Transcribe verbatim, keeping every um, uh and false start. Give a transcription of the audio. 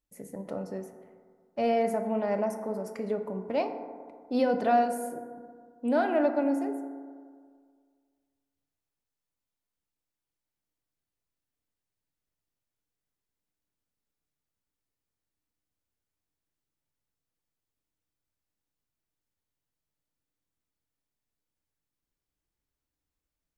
Entonces, esa fue una de las cosas que yo compré. Y otras, ¿no? ¿No lo conoces?